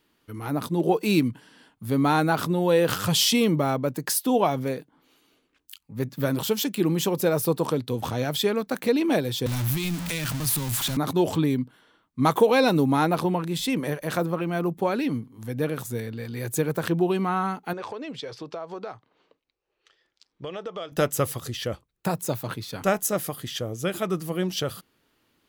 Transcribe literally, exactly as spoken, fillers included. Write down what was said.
ומה אנחנו רואים, ומה אנחנו חשים בטקסטורה, ו... ו... ואני חושב שכאילו מי שרוצה לעשות אוכל טוב, חייב שיהיה לו את הכלים האלה, של להבין איך בסוף, כשאנחנו אוכלים, מה קורה לנו, מה אנחנו מרגישים, איך הדברים האלו פועלים, ודרך זה לייצר את החיבורים הנכונים שיעשו את העבודה. בואו נדבר על תת סף החישה. תת סף החישה. תת סף החישה, זה אחד הדברים ש...